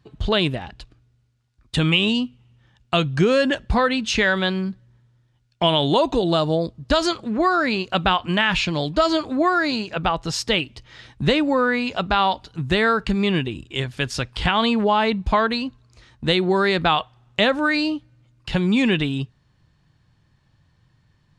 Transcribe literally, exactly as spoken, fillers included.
play that. To me, a good party chairman on a local level doesn't worry about national, doesn't worry about the state. They worry about their community. If it's a county-wide party, they worry about every community